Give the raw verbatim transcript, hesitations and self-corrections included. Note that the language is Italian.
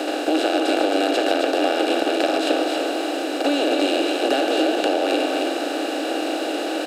usati con già casomai in quel caso. Quindi, da lì in poi,